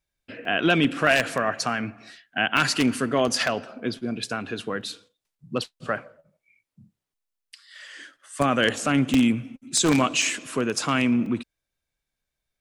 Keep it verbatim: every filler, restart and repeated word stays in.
Uh, let me pray for our time, uh, asking for God's help as we understand his words. Let's pray. Father, thank you so much for the time we